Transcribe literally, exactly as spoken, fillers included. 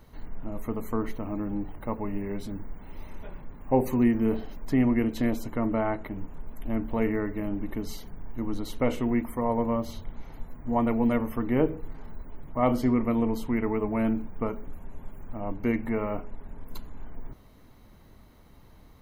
uh, for the first one hundred and couple years, and hopefully the team will get a chance to come back and, and play here again, because it was a special week for all of us, one that we'll never forget. Obviously, it would have been a little sweeter with a win, but uh, big. Uh,